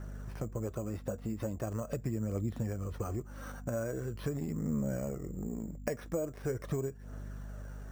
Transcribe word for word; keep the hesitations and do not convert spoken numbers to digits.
w Powiatowej Stacji Sanitarno-Epidemiologicznej we Wrocławiu, czyli ekspert, który